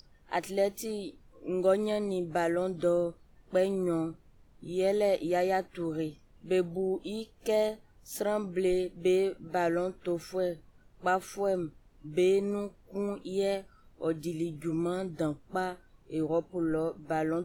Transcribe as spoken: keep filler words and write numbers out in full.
athlète ngonya ni Ballon d'Or kpenyon yele Yaya Touré bebu ike sramble be ballon tofue bafuem be nu kun ye odili juman dan pa Europe lo ballon